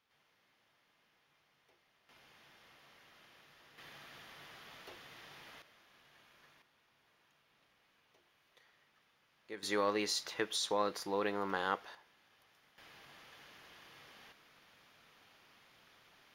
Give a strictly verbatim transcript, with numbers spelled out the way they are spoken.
Gives you all these tips while it's loading the map.